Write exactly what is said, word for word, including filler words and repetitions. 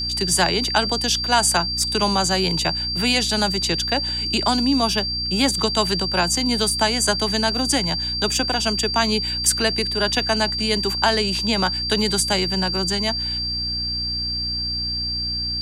tych zajęć, albo też klasa, z którą ma zajęcia, wyjeżdża na wycieczkę i on, mimo że jest gotowy do pracy, nie dostaje za to wynagrodzenia. No przepraszam, czy pani w sklepie, która czeka na klientów, ale ich nie ma, to nie dostaje wynagrodzenia?